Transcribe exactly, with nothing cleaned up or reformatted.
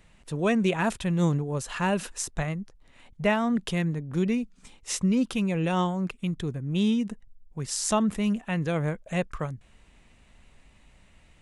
So when the afternoon was half spent, down came the goody, sneaking along into the mead with something under her apron.